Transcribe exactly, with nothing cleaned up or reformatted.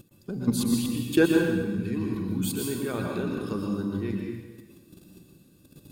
Ad nesmekti kan lemni n wussan-agi iɛeddan deg lqaḍa n Yagi.